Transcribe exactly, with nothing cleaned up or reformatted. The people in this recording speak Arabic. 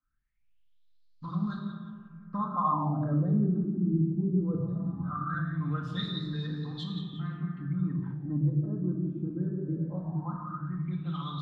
هو طبعا، وكمان لازم يكون لوسائل الإعلام ووسائل التواصل الاجتماعي دور كبير، لأن أغلب الشباب بيقضي وقت كبير جدا على